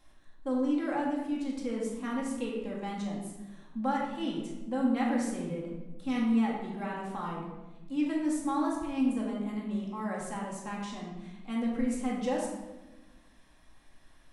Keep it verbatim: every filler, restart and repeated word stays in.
The leader of the fugitives had escaped their vengeance, but hate, though never sated, can yet be gratified. Even the smallest pangs of an enemy are a satisfaction, and the priest had just